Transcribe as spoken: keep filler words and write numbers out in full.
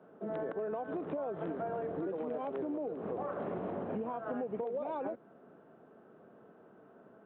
When an officer tells you that you have to move, you have to move. Because now, let's